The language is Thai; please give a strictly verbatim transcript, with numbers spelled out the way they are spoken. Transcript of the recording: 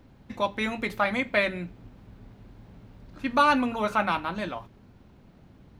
กว่าปีมึงปิดไฟไม่เป็นที่บ้านมึงรวยขนาดนั้นเลยเหรอ